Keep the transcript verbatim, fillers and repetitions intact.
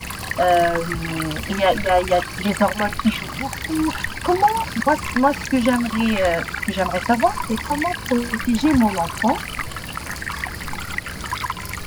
Euh, il y a, il y a, il y a les hormones qui jouent beaucoup. Comment, moi, moi ce que j'aimerais, euh, ce que j'aimerais savoir, c'est comment protéger mon enfant